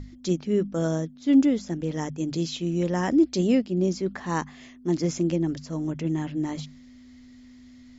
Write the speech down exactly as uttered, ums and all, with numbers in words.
jitu ba zundu sambela dinji shuyu la ni jiyu ki nizu ka nganje singe nam chong ordinar na